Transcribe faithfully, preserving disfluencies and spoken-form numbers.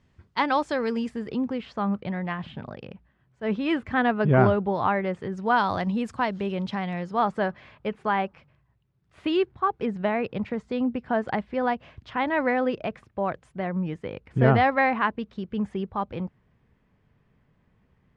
and also releases English songs internationally. So he is kind of a yeah. global artist as well, and he's quite big in China as well. So it's like C-pop is very interesting because I feel like China rarely exports their music. So yeah. they're very happy keeping C-pop in